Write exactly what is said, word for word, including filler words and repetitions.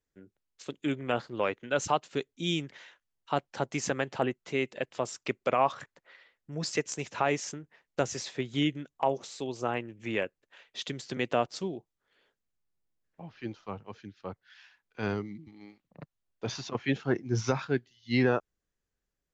von irgendwelchen Leuten. Das hat für ihn, hat, hat diese Mentalität etwas gebracht. Muss jetzt nicht heißen, dass es für jeden auch so sein wird. Stimmst du mir dazu? Auf jeden Fall, auf jeden Fall. Ähm, das ist auf jeden Fall eine Sache, die jeder